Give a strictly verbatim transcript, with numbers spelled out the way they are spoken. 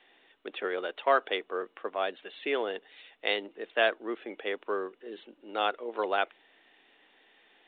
material, that tar paper, provides the sealant, and if that roofing paper is not overlapped